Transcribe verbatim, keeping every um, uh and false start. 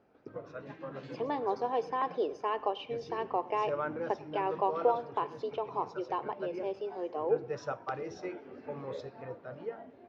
請問我想去沙田沙角村沙角街佛教覺光法師中學，要搭乜嘢車先去到？